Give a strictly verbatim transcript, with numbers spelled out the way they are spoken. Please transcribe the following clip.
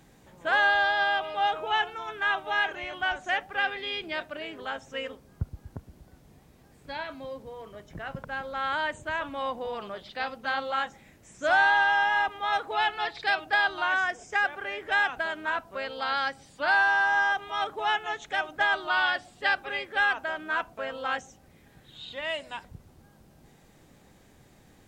Самогону наварила, все правління пригласил. Самогоночка вдалась, самогоночка вдалась, самогоночка вдалась, вся бригада напилась. Самогоночка вдалась, вся бригада напилась. Ще й на...